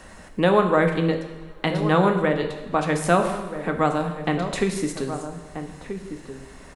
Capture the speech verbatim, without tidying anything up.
No one wrote in it, and no one read it but herself, her brother, and two sisters.